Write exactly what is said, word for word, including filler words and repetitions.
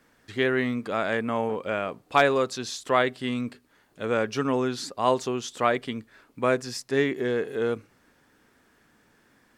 Hearing, I know uh, pilots is striking, uh, journalists also striking, but they uh, uh,